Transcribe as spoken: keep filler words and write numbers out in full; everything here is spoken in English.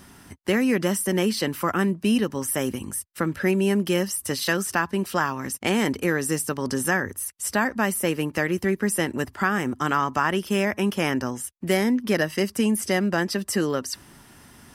They're your destination for unbeatable savings, from premium gifts to show-stopping flowers and irresistible desserts. Start by saving thirty-three percent with Prime on all body care and candles. Then get a fifteen-stem bunch of tulips